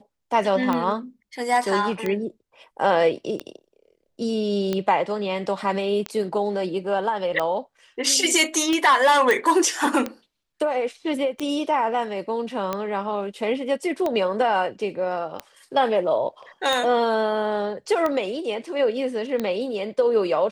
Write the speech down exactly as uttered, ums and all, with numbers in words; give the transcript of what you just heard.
大教堂，嗯，圣家就堂，嗯。一直一呃一一百多年都还没竣工的一个烂尾楼。世界第一大烂尾工程。对，世界第一大烂尾工程，然后全世界最著名的这个烂尾楼。嗯。呃，就是每一年特别有意思的是，每一年都有谣